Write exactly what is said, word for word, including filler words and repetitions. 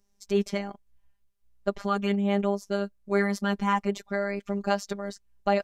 detail. The plugin handles the "Where is my package" query from customers by